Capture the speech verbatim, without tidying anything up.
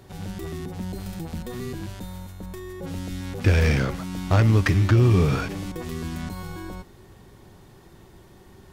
Damn, I'm looking good.